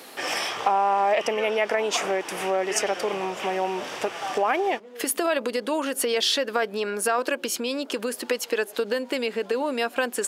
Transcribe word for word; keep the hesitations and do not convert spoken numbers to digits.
Это меня не ограничивает в литературном в моем плане. Фестываль будет доўжыцца яшчэ два дні. Завтра письменники выступят перед студентами ГДУ імя Франциска